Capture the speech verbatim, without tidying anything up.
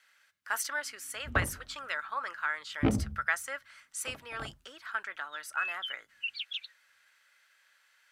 Customers who save by switching their home and car insurance to Progressive save nearly eight hundred dollars on average.